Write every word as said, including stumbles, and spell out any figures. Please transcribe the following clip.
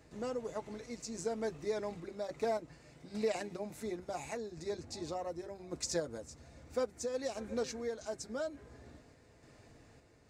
مالو بحكم الالتزامات ديالهم بالمكان اللي عندهم فيه المحل ديال التجاره ديالهم المكتبات، فبالتالي عندنا شويه الاثمان